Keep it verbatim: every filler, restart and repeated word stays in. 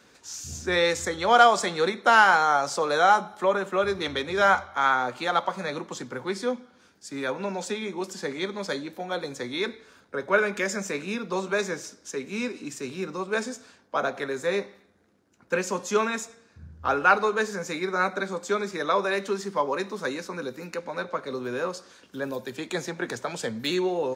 Eh, señora o señorita Soledad Flores Flores, bienvenida a, aquí a la página de Grupo Sin Prejuicio. Si aún no nos sigue y guste seguirnos, allí póngale en seguir. Recuerden que es en seguir dos veces, seguir y seguir dos veces para que les dé tres opciones. Al dar dos veces en seguir, dan tres opciones y del lado derecho dice favoritos. Ahí es donde le tienen que poner para que los videos le notifiquen siempre que estamos en vivo.